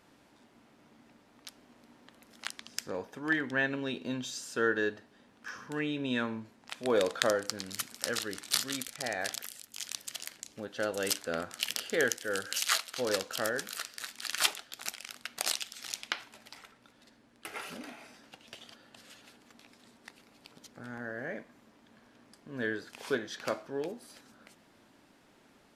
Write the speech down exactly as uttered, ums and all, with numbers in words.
So three randomly inserted premium foil cards in every three packs, which are like the character foil cards. Alright, and there's Quidditch Cup rules.